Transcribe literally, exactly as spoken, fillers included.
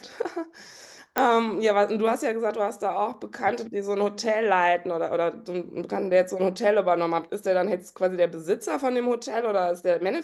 Ähm, ja, wa und du hast ja gesagt, du hast da auch Bekannte, die so 'n Hotel leiten oder oder so 'n Bekannten, der jetzt so 'n Hotel übernommen hat. Ist der dann jetzt quasi der Besitzer von dem Hotel oder ist der Mana